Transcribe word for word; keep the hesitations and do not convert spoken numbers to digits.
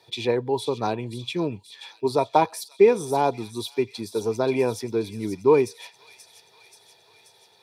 Jair Bolsonaro em vinte e um. Os ataques pesados dos petistas às alianças em dois mil e dois